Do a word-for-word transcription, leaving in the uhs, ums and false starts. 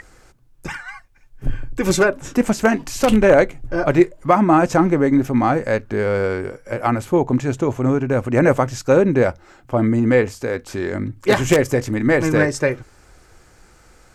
Det forsvandt. Det forsvandt sådan der, ikke? Ja. Og det var meget tankevækkende for mig, at, øh, at Anders Fogh kom til at stå for noget af det der, fordi han har faktisk skrevet den der fra en minimalstat til, øh, ja. socialstat til minimalstat. minimalstat.